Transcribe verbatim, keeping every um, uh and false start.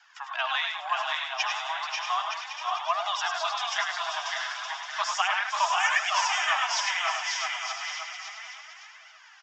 From L A, L A, one of those episodes of Poseidon, Poseidon, Poseidon,